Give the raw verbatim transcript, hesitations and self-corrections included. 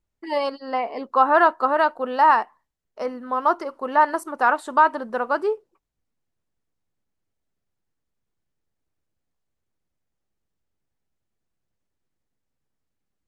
ال- القاهرة القاهرة كلها، المناطق كلها الناس ما تعرفش بعض للدرجة دي.